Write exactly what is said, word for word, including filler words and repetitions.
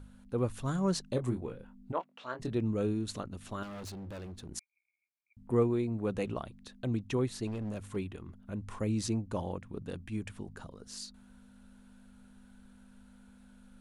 There were flowers everywhere, not planted in rows like the flowers in Bellington, growing where they liked and rejoicing in their freedom and praising God with their beautiful colors.